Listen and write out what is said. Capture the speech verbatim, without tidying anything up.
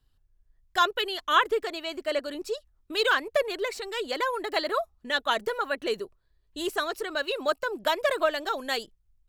Company ఆర్థిక నివేదికల గురించి మీరు అంత నిర్లక్ష్యంగా ఎలా ఉండగలరో నాకు అర్థమవట్లేదు. ఈ సంవత్సరం అవి మొత్తం గందరగోళంగా ఉన్నాయి.